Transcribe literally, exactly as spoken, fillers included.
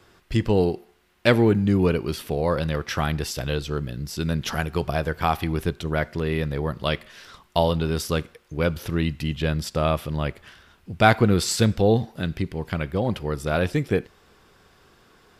people, everyone knew what it was for, and they were trying to send it as a remittance and then trying to go buy their coffee with it directly. And they weren't like all into this like Web three degen stuff. And like back when it was simple and people were kind of going towards that, I think that